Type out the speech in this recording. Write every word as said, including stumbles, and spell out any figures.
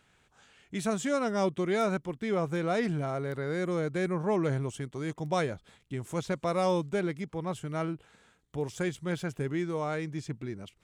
Y sancionan a autoridades deportivas de la isla al heredero de Denis Robles en los ciento diez con vallas, quien fue separado del equipo nacional por seis meses debido a indisciplinas.